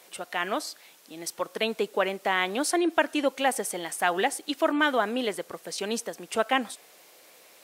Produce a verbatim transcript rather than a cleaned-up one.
Michoacanos, quienes por treinta y cuarenta años han impartido clases en las aulas y formado a miles de profesionistas michoacanos.